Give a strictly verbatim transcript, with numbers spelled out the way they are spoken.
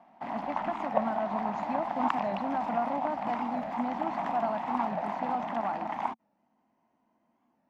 Aquesta segona resolució concedeix una pròrroga de divuit mesos per a la finalització dels treballs.